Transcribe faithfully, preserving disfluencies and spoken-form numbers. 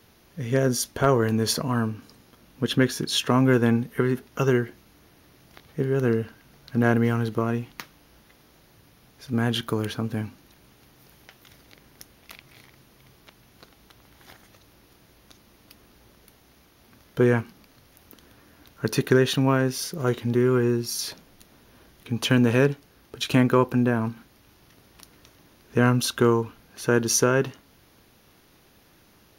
He has power in this arm, which makes it stronger than every other every other anatomy on his body. It's magical or something. But yeah, articulation wise, all you can do is you can turn the head, but you can't go up and down. The arms go side to side,